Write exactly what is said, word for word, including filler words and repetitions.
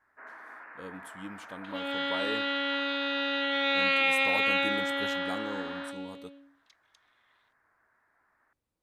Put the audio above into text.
ähm, zu jedem Stand mal vorbei. Und es dauert dann dementsprechend lange und so hat das